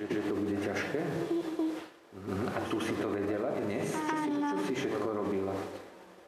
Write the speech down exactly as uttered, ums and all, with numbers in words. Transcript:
Že to bude ťažké? Uh-huh. A tu si to vedela dnes? Čo si, čo si všetko robila?